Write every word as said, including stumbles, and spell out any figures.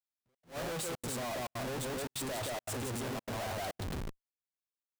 Most of the stuff, most of the stuff is in my bag.